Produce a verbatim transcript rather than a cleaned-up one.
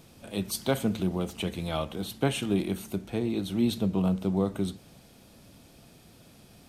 It's definitely worth checking out, especially if the pay is reasonable and the work is